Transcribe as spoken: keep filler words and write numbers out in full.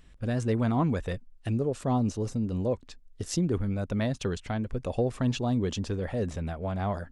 But as they went on with it, and little Franz listened and looked, it seemed to him that the master was trying to put the whole French language into their heads in that one hour.